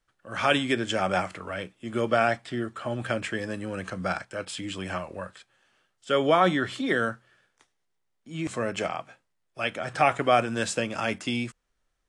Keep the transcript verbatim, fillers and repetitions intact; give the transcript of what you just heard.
or how do you get a job after, right? You go back to your home country and then you want to come back. That's usually how it works. So while you're here, you for a job. Like I talk about in this thing, I T.